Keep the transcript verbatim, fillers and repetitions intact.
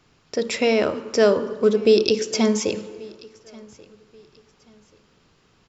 The trail, though, would be extensive.